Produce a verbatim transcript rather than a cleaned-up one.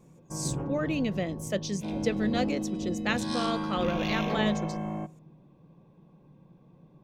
sporting events such as Denver Nuggets, which is basketball, Colorado Avalanche, which is